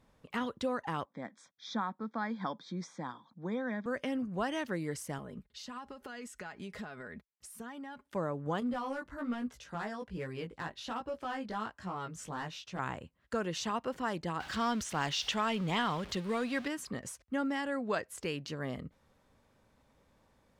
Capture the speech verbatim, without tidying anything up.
Outdoor outfits. Shopify helps you sell wherever and whatever you're selling. Shopify's got you covered. Sign up for a one dollar per month trial period at shopify.com slash try. Go to shopify.com slash try now to grow your business, no matter what stage you're in.